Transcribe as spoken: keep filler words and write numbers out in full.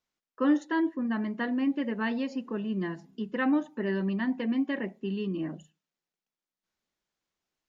Constan fundamentalmente de valles y colinas y tramos predominantemente rectilíneos.